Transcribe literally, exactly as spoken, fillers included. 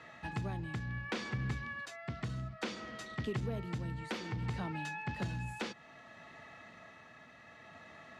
and running. Get ready when you see me coming, 'cause